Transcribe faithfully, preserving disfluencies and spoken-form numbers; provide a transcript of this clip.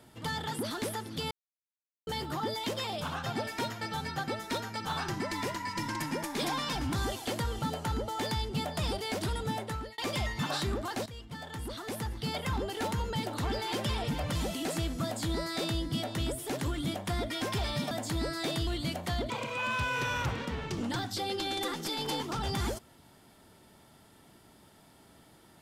तरस हम सबके में घोलेंगे मार के दम बम बम बोलेंगे तेरे धुन में डोलेंगे शिव भक्ति का रस हम सबके रोम रोम में घोलेंगे डीजे बजाएंगे बेस फुल करके बजाएंगे फुल करके नाचेंगे नाचेंगे भोला